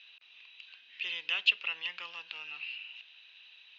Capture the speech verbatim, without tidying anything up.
передача про мегалодона.